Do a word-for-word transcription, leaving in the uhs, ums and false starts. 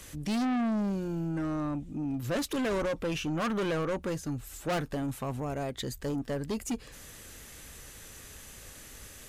din vestul Europei și nordul Europei sunt foarte în favoarea acestei interdicții.